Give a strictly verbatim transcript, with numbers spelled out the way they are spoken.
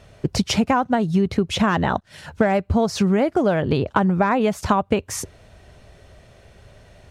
to check out my YouTube channel, where I post regularly on various topics.